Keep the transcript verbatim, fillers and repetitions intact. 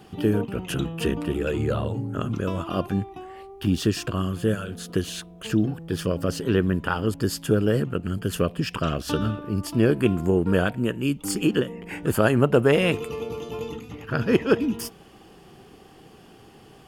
Zettel, ja, ja, wir haben diese Straße als das gesucht. Das war was Elementares, das zu erleben. Ne? Das war die Straße, ne? Ins Nirgendwo. Wir hatten ja nie Ziele. Es war immer der Weg.